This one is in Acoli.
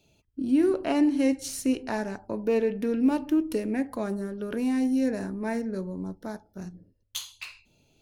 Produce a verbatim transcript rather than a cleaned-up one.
U N H C R obedo dul matute me konyo luring ayira ma i lobo mapatpat.